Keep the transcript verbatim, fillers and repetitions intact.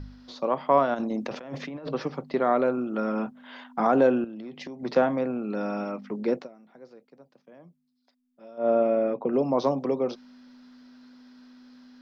الصراحة يعني انت فاهم، في ناس بشوفها كتير على ال على اليوتيوب بتعمل آه، فلوجات عن حاجة زي كده، انت فاهم. آه كلهم معظمهم بلوجرز.